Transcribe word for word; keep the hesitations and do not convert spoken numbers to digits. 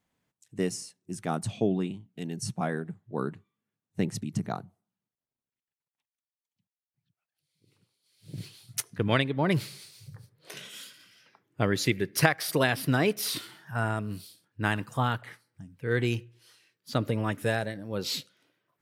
This is God's holy and inspired word. Thanks be to God. Good morning, good morning. I received a text last night, um, nine o'clock, nine thirty, something like that, and it was